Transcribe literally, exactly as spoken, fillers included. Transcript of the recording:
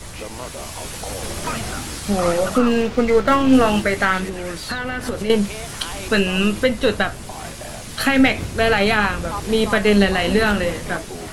โหคุณคุณยูต้องลองไปตามดูภาคล่าสุดนี่เหมือนเป็นจุดแบบไคลแม็กซ์หลายๆอย่างแบบมีประเด็นหลายๆเรื่องเลยแบบ